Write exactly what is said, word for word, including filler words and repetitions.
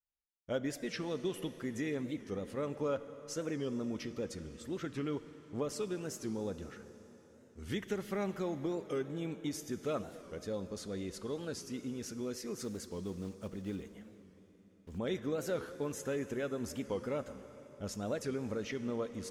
обеспечивала доступ к идеям Виктора Франкла современному читателю и слушателю, в особенности молодежи. Виктор Франкл был одним из титанов, хотя он по своей скромности и не согласился бы с подобным определением. В моих глазах он стоит рядом с Гиппократом, основателем врачебного искусства.